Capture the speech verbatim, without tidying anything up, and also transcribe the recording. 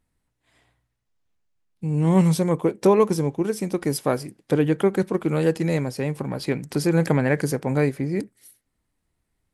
No, no se me ocurre. Todo lo que se me ocurre siento que es fácil, pero yo creo que es porque uno ya tiene demasiada información. Entonces, la única manera que se ponga difícil.